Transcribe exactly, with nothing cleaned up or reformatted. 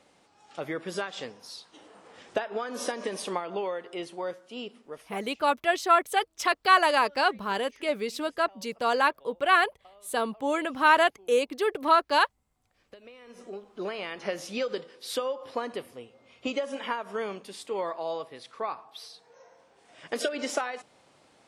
of your possessions. That one sentence from our Lord is worth deep reflection. Helicopter shot से छक्का लगा क भारत के विश्व कप जितौलाक उपरांत संपूर्ण भारत एकजुट भ क The man's land has yielded so plentifully. He doesn't have room to store all of his crops. And so he decides